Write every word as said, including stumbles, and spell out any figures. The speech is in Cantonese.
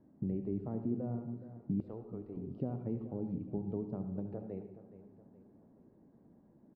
你哋快啲啦，二嫂佢哋而家喺海怡半島站等緊你。